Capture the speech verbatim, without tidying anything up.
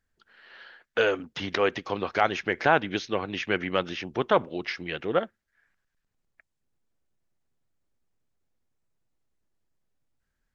Ähm, die Leute kommen doch gar nicht mehr klar. Die wissen doch nicht mehr, wie man sich ein Butterbrot schmiert, oder?